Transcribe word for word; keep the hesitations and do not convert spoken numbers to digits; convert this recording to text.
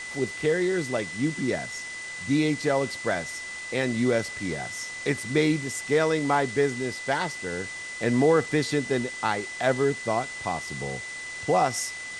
with carriers like U P S, D H L Express, and U S P S. It's made scaling my business faster and more efficient than I ever thought possible. Plus,